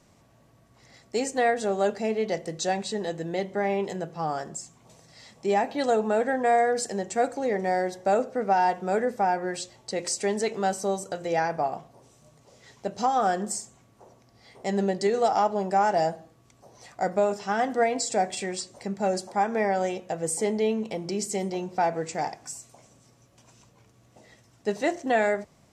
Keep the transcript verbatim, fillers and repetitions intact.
These nerves are located at the junction of the midbrain and the pons. The oculomotor nerves and the trochlear nerves both provide motor fibers to extrinsic muscles of the eyeball. The pons and the medulla oblongata are both hindbrain structures composed primarily of ascending and descending fiber tracts. The fifth nerve